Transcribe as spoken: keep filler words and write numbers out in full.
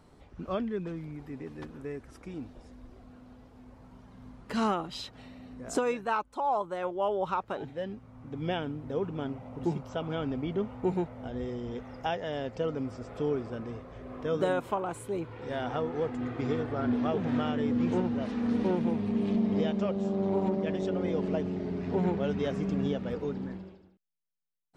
Only the, the, the, the skin. Gosh. Yeah. So if they're tall, then what will happen? And then the man, the old man, could mm-hmm. sit somewhere in the middle mm-hmm. and uh, I, uh, tell them some stories and uh, tell them. They fall asleep. Yeah, how what to behave and how to marry, things mm-hmm. like that. Mm-hmm. They are taught mm-hmm. the traditional way of life mm-hmm. while they are sitting here by old men.